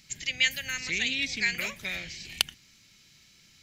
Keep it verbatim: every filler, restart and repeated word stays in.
streameando nada más sí, ahí jugando. Sin broncas.